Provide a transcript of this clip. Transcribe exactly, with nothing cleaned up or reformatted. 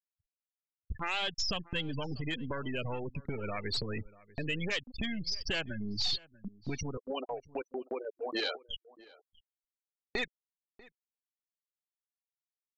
tied something as long as he didn't birdie that hole, which he could, obviously. And then you had two sevens, which would have won hole, which would have won. Yeah. yeah. It, it,